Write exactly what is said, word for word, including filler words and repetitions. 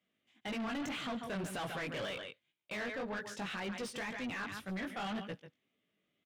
and he wanted to help them self-regulate. Erica works to hide distracting apps from your phone at the